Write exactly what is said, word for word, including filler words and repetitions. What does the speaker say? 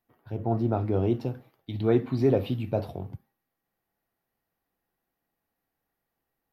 répondit Marguerite, il doit épouser la fille du patron.